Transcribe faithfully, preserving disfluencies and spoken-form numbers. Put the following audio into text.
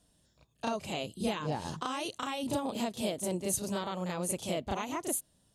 Okay, yeah. yeah. I, I don't have kids, and this was not on when I was a kid, but I have to